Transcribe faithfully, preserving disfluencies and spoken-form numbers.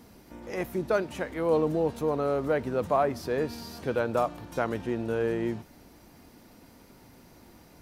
If you don't check your oil and water on a regular basis, it could end up damaging the